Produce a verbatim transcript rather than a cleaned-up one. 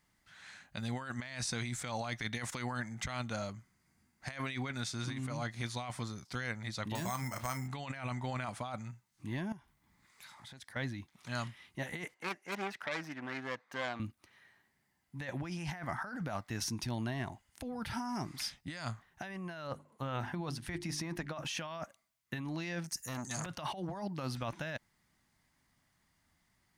and they weren't masked, so he felt like they definitely weren't trying to have any witnesses. He mm-hmm. felt like his life was a threat, and he's like, well, yeah. if I'm if I'm going out, I'm going out fighting. Yeah. Gosh, that's crazy. Yeah. Yeah, it, it, it is crazy to me that um, that we haven't heard about this until now. Four times. Yeah. I mean, uh, uh, who was it, fifty Cent that got shot and lived? and yeah. But the whole world knows about that.